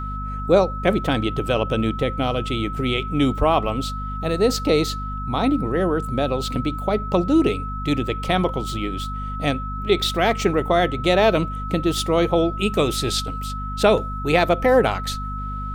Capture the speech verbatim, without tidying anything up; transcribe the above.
Well, every time you develop a new technology, you create new problems, and in this case, mining rare earth metals can be quite polluting due to the chemicals used, and the extraction required to get at them can destroy whole ecosystems. So, we have a paradox.